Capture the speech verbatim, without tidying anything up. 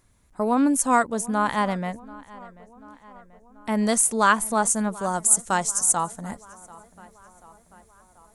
Her woman's heart was not adamant, and this last lesson of love sufficed to soften it.